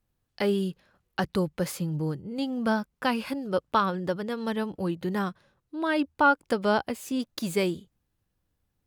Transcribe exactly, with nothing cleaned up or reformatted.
ꯑꯩ ꯑꯇꯣꯞꯄꯁꯤꯡꯕꯨ ꯅꯤꯡꯕ ꯀꯥꯏꯍꯟꯕ ꯄꯥꯝꯗꯕꯅ ꯃꯔꯝ ꯑꯣꯏꯗꯨꯅ ꯃꯥꯏꯄꯥꯛꯇꯕ ꯑꯁꯤ ꯀꯤꯖꯩ꯫